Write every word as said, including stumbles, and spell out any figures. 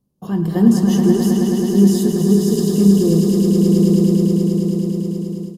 Auch an Grenzen stößt, die es zu berücksichtigen gilt.